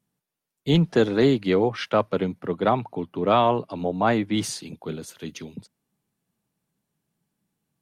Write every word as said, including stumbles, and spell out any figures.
Interregio sta per ün program cultural amo mai vis in quellas regiuns.